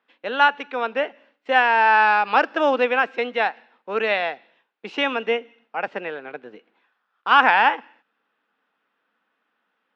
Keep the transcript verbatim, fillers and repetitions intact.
எல்லாத்துக்கும் வந்து மருத்துவ உதவிலாம் செஞ்ச ஒரு விஷயம் வந்து வடசென்னையில் நடந்தது. ஆக